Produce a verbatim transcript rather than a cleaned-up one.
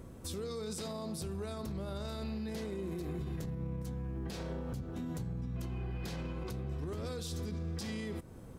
threw his arms around my knee, brushed the deep